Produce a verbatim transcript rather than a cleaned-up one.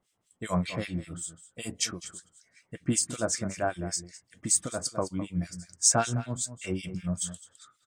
Evangelios, Hechos, Epístolas generales, Epístolas paulinas, Salmos e himnos.